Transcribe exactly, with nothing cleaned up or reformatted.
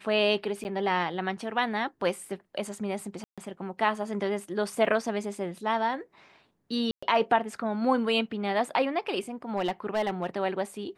fue creciendo la, la mancha urbana, pues esas minas empezaron a ser como casas, entonces los cerros a veces se deslavan y hay partes como muy, muy empinadas. Hay una que le dicen como la curva de la muerte o algo así,